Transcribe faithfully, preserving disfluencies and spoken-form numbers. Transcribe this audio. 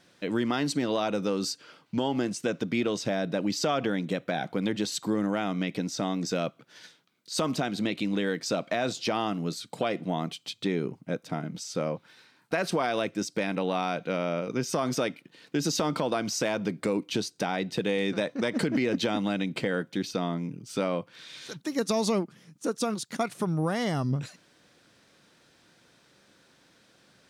It reminds me a lot of those moments that the Beatles had that we saw during Get Back, when they're just screwing around, making songs up, sometimes making lyrics up, as John was quite wont to do at times. So that's why I like this band a lot. Uh, there's songs like, there's a song called I'm Sad the Goat Just Died Today. That that could be a John Lennon character song. So I think it's also, that song's cut from Ram.